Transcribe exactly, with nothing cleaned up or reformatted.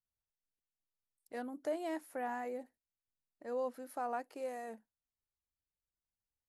Eu não tenho air fryer. Eu ouvi falar que é.